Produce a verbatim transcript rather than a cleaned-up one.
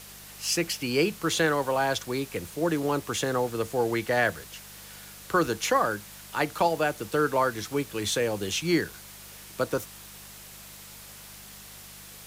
sixty-eight percent over last week and forty-one percent over the four-week average. Per the chart, I'd call that the third largest weekly sale this year. But the